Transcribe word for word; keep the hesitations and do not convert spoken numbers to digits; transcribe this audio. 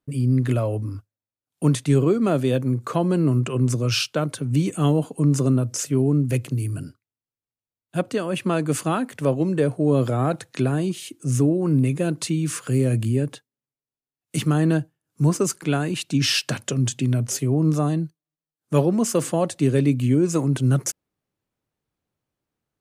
an ihn glauben. Und die Römer werden kommen und unsere Stadt wie auch unsere Nation wegnehmen. Habt ihr euch mal gefragt, warum der Hohe Rat gleich so negativ reagiert? Ich meine, muss es gleich die Stadt und die Nation sein? Warum muss sofort die religiöse und nationale